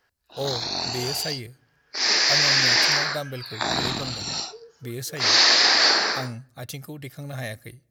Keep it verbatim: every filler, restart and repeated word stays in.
अ बेयो सायो। आं आंनि आथिंआव डाम्बेलखौ खुबैफ्लांदों। बेयो सायो। आं आथिंखौ दैखांनो हायाखै।